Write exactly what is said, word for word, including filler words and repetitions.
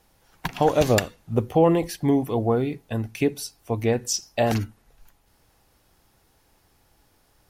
However, the Porniks move away and Kipps forgets Anne.